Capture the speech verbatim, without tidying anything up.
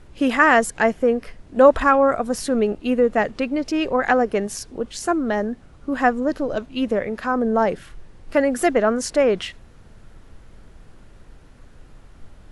He has, I think, no power of assuming either that dignity or elegance which some men, who have little of either in common life, can exhibit on the stage.